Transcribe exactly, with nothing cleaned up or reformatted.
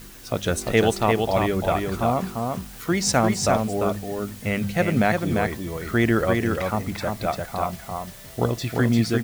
such as tabletop audio dot com, free sounds dot org, and Kevin MacLeod, creator of Computech dot com. Royalty-free music